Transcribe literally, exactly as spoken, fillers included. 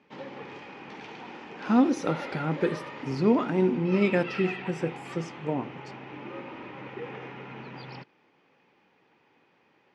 Hausaufgabe ist so ein negativ besetztes Wort.